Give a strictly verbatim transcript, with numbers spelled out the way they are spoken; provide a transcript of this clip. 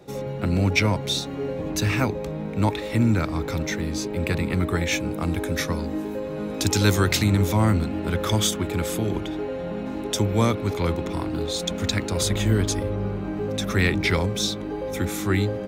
and more jobs to help, not hinder our countries in getting immigration under control, to deliver a clean environment at a cost we can afford, to work with global partners to protect our security, to create jobs through free